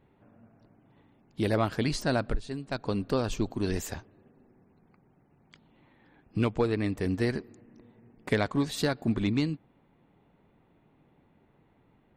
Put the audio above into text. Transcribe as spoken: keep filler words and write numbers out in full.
Y el evangelista la presenta con toda su crudeza. No pueden entender que la cruz sea cumplimiento